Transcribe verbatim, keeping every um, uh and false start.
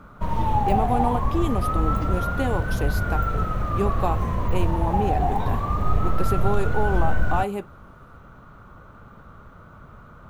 Ja mä voin olla kiinnostunut myös teoksesta, joka ei mua miellytä, mutta se voi olla aihe